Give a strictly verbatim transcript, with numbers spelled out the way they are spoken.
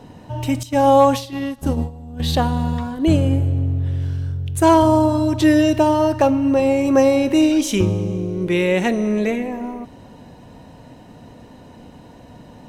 铁锹是做啥呢？早知道干妹妹的心变了。